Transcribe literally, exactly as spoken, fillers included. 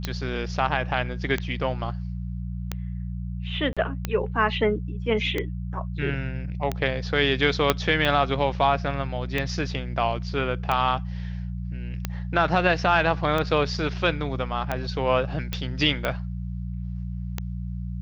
就是杀害他人的这个举动吗？是的，有发生一件事导致。嗯 ，OK， 所以也就是说，吹灭蜡烛后发生了某件事情，导致了他，嗯，那他在杀害他朋友的时候是愤怒的吗？还是说很平静的？